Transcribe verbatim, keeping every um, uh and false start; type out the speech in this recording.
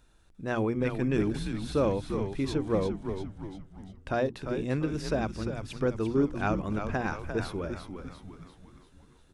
Now we make a noose, so, from a piece of rope, tie it to the end of the sapling and spread the loop out on the path this way.